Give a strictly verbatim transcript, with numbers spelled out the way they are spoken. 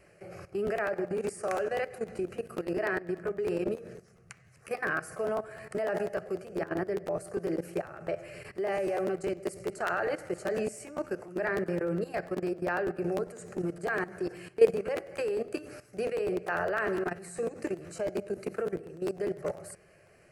in grado di risolvere tutti i piccoli grandi problemi che nascono nella vita quotidiana del Bosco delle Fiabe. Lei è un agente speciale, specialissimo, che con grande ironia, con dei dialoghi molto spumeggianti e divertenti, diventa l'anima risolutrice di tutti i problemi del bosco.